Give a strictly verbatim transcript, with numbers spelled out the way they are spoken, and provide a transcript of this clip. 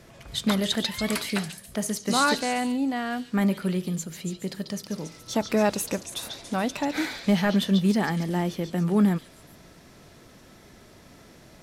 Schnelle Schritte vor der Tür. Das ist bestimmt... Morgen, Nina. Meine Kollegin Sophie betritt das Büro. Ich habe gehört, es gibt Neuigkeiten. Wir haben schon wieder eine Leiche beim Wohnheim.